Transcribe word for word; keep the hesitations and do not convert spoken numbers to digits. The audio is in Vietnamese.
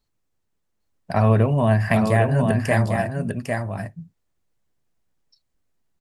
Ờ đúng rồi, hàng ờ chài đúng nó rồi, đỉnh hàng cao chài vậy. nó đỉnh cao vậy.